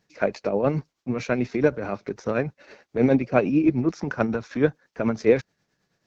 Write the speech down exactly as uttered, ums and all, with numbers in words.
Ewigkeit dauern und wahrscheinlich fehlerbehaftet sein. Wenn man die K I eben nutzen kann dafür, kann man sehr